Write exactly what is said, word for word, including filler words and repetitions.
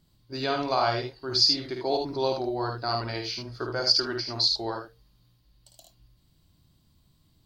The Young Lie received a Golden Globe Award nomination for Best Original Score.